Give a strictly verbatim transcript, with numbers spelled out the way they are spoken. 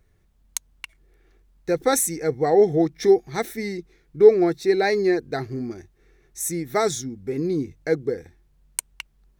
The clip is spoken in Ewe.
Teƒe si eʋuawo ho tso hafi ɖo ŋɔtie lae nye Dahume si va zu Beni egbe.